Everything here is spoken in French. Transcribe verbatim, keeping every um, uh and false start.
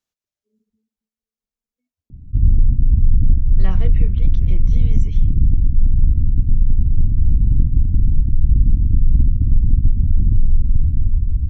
La République est divisée.